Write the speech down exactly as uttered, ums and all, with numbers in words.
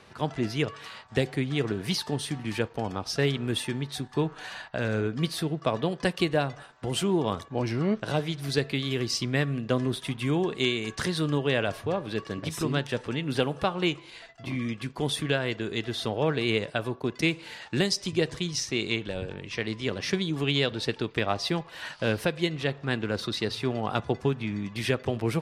Grand plaisir d'accueillir le vice-consul du Japon à Marseille, Monsieur Mitsuko, euh, Mitsuru pardon, Takeda. Bonjour. Bonjour. Ravi de vous accueillir ici même dans nos studios et très honoré à la fois. Vous êtes un Merci. diplomate japonais. Nous allons parler du, du consulat et de, et de son rôle. Et à vos côtés, l'instigatrice et, et la, j'allais dire la cheville ouvrière de cette opération, euh, Fabienne Jacquemin de l'association à propos du, du Japon. Bonjour